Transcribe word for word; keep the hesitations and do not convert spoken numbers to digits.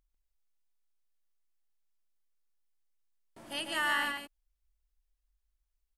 Hey guys!